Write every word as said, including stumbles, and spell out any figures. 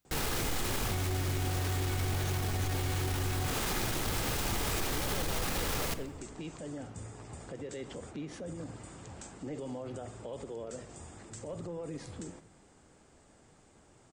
Pitanja, kad je reč o pisanju, nego možda odgovore. Odgovori su